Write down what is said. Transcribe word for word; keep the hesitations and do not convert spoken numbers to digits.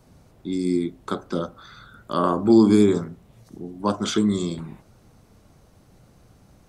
и как-то а, был уверен в отношении